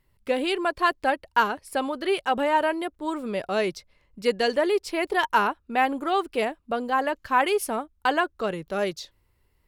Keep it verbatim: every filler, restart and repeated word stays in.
गहीरमथा तट आ समुद्री अभयारण्य पूर्वमे अछि, जे दलदली क्षेत्र आ मैंग्रोव केँ बंगालक खाड़ी सँ अलग करैत अछि।